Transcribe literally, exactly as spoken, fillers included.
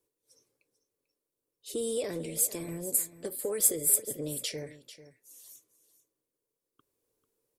He understands the forces of nature.